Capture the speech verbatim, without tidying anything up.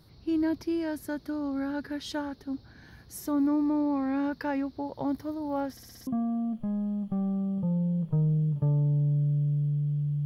Hinatia sato rakashato sonomora kayopo ontoluas.